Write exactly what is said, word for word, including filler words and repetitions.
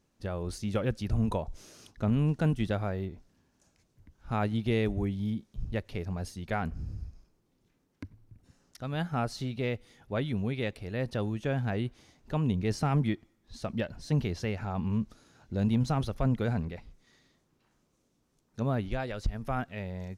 就視作一致通過。咁跟住就係下議嘅會議日期同埋時間。咁樣下次嘅委員會嘅日期呢，就會將喺今年嘅三月十日星期四下午兩點三十分舉行嘅。咁啊，而家有請翻誒